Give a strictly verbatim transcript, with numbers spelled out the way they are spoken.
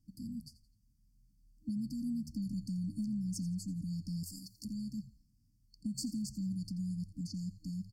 kokenut. Nämä tarinat kerrotaan ilmeisen suuria filtreitä. Yksityiskäynnit voivat pysäyttää